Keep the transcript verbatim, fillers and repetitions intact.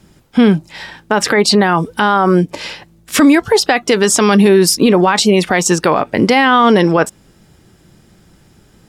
Hmm. That's great to know. Um, from your perspective as someone who's, you know, watching these prices go up and down and what's